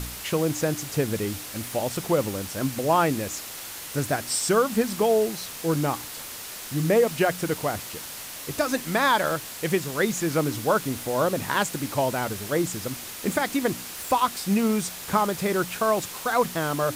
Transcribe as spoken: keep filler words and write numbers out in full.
insensitivity and false equivalence and blindness, does that serve his goals or not? You may object to the question. It doesn't matter if his racism is working for him. It has to be called out as racism. In fact, even Fox News commentator Charles Krauthammer